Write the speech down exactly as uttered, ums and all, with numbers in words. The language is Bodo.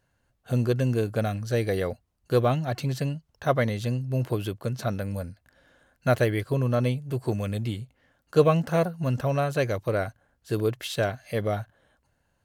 होंगो-दोंगो गोनां जायगायाव गोबां आथिंजों थाबायनायजों बुंफबजोबगोन सानदोंमोन, नाथाय बेखौ नुनानै दुखु मोनोदि गोबांथार मोनथावना जायगाफोरा जोबोद फिसा एबा